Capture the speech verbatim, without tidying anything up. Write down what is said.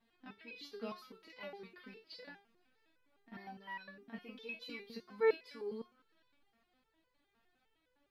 I preach the gospel to every creature. And um, I think YouTube's a great tool